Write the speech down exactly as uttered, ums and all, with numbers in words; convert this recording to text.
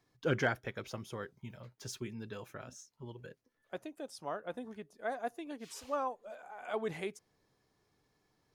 a draft pick of some sort, you know, to sweeten the deal for us a little bit. I think that's smart. I think we could. I, I think I could. Well, I, I would hate